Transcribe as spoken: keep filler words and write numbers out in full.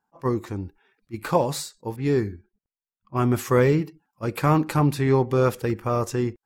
broken because of you. I'm afraid I can't come to your birthday party